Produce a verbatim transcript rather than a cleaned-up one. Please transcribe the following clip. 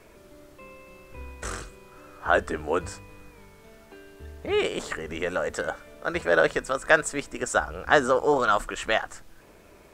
Pff, halt den Mund. Hey, ich rede hier, Leute. Und ich werde euch jetzt was ganz Wichtiges sagen. Also Ohren aufgesperrt.